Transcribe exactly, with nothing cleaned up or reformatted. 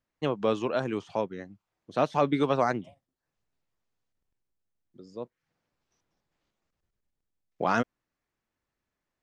بزور اهلي واصحابي يعني، وساعات صحابي بيجوا يباتوا عندي. بالظبط. وعامل